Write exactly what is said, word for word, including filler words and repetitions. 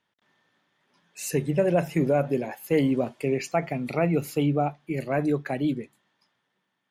Seguida de la ciudad de La Ceiba que destacan Radio Ceiba y Radio Caribe.